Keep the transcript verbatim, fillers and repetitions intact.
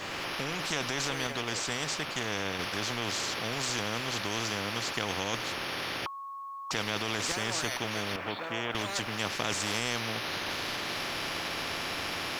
Um que é desde a minha adolescência, que é desde os meus onze anos, doze anos, que é o rock. Que é a minha adolescência como roqueiro, tive minha fase emo.